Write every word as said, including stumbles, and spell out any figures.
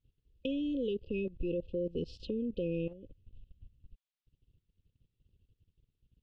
And look how beautiful this turned out.